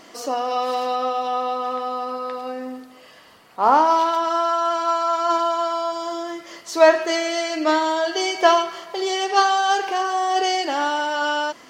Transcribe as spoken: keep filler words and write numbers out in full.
Soy. Ay, suerte maldita llevar cadena.